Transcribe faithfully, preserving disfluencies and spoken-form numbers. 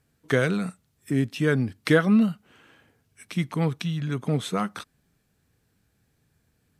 et Étienne Kern qui, qui le consacre